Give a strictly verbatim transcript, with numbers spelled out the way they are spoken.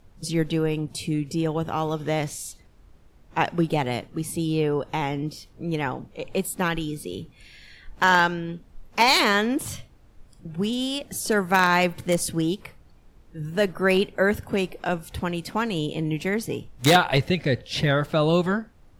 you're doing to deal with all of this. Uh, we get it. We see you, and you know it, it's not easy. Um, and we survived this week the great earthquake of twenty twenty in New Jersey. Yeah, I think a chair fell over.